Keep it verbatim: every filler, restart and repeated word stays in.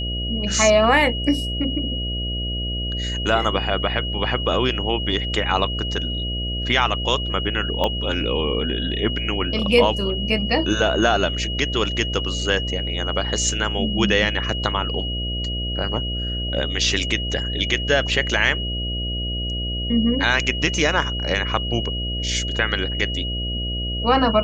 حيوان. لا انا بحب بحبه بحب قوي ان هو بيحكي علاقة ال... في علاقات ما بين الاب ال... الابن والاب. الجد والجدة. لا لا لا، مش الجد والجدة بالذات، يعني انا بحس انها موجودة مم. يعني حتى مع الام. فاهمة؟ آه، مش الجدة، الجدة بشكل عام. مهم. انا جدتي انا يعني حبوبة، مش بتعمل الحاجات دي. وانا